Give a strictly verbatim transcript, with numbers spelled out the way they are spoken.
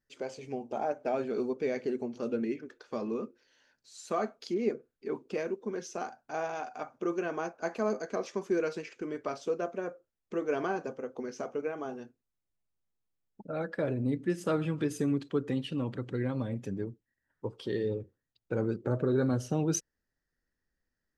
as peças montar e tal. Eu vou pegar aquele computador mesmo que tu falou. Só que eu quero começar a, a programar. Aquela, aquelas configurações que tu me passou, dá pra programar? Dá pra começar a programar, né? Ah, cara, nem precisava de um P C muito potente não para programar, entendeu? Porque para programação você